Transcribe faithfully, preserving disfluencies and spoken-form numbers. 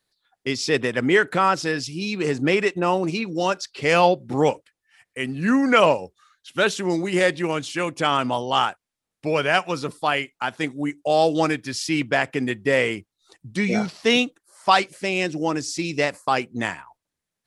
It said that Amir Khan says he has made it known he wants Kell Brook. And you know, especially when we had you on Showtime a lot, boy, that was a fight I think we all wanted to see back in the day. Do yeah. you think fight fans want to see that fight now?